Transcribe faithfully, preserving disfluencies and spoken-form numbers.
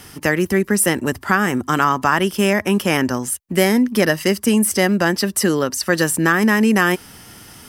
thirty-three percent with Prime on all body care and candles. Then get a fifteen stem bunch of tulips for just nine ninety-nine.